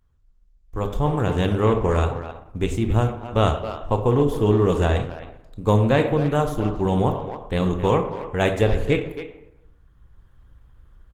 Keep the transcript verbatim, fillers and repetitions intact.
প্ৰথম ৰাজেন্দ্ৰৰ পৰা বেছিভাগ বা সকলো চোল ৰজাই গংগাইকোণ্ডা চোলপুৰমত তেওঁলোকৰ ৰাজ্যাভিষেক